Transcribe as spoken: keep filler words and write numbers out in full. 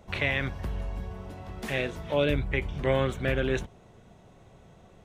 came as Olympic bronze medalist